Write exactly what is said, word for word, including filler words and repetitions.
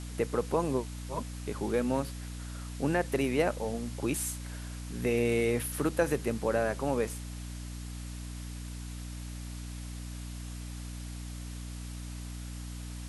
te propongo que juguemos una trivia o un quiz de frutas de temporada. ¿Cómo ves?